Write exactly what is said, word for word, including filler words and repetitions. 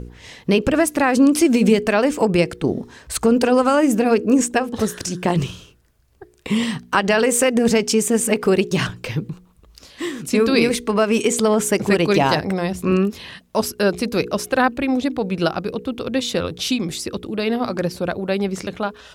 Nejprve strážníci vyvětrali v objektu, zkontrolovali zdravotní stav postříkaný a dali se do řeči se sekuriťákem. Cituji. Mě už pobaví i slovo sekuriťák. Sekuriťák, no jasně. Mm. Os, cituji. Ostrá prý muže pobídla, aby odtud odešel, čímž si od údajného agresora údajně vyslechla